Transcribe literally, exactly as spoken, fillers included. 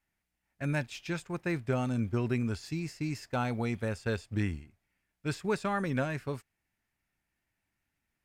And that's just what they've done in building the C C Skywave S S B, the Swiss Army knife of